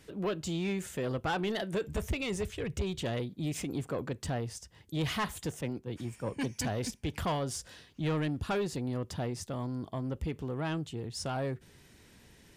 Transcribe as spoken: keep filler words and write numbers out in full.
What do you feel about? I mean, the the thing is, if you're a D J, you think you've got good taste. You have to think that you've got good taste because you're imposing your taste on, on the people around you. So